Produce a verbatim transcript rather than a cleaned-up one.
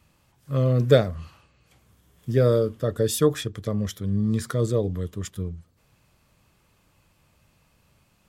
А, да, я так осекся, потому что не сказал бы то, что